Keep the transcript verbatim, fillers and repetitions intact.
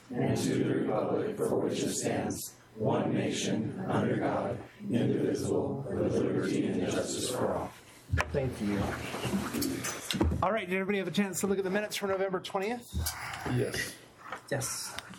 and to the republic for which it stands, one nation, under God, indivisible, with liberty and justice for all. Thank you. All right, did everybody have a chance to look at the minutes for November twentieth? Yes. Yes.